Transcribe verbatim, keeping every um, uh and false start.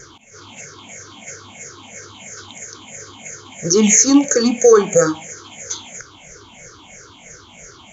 дельфин клип ольга